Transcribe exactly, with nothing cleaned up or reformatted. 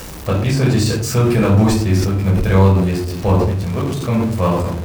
Подписывайтесь, ссылки на Boosty и ссылки на Patreon есть под этим выпуском в